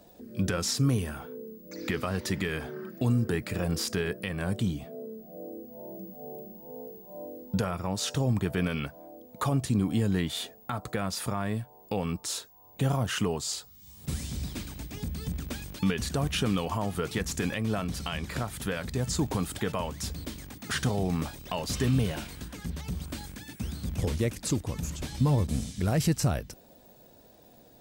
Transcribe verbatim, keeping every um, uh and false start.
Das Meer. Gewaltige, unbegrenzte Energie. Daraus Strom gewinnen, kontinuierlich, abgasfrei und geräuschlos. Mit deutschem Know-how wird jetzt in England ein Kraftwerk der Zukunft gebaut. Strom aus dem Meer. Projekt Zukunft. Morgen, gleiche Zeit.